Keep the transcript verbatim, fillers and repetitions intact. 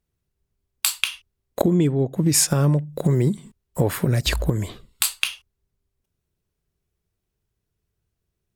Kkumi bw'okubisaamu kkumi ofuna kikumi.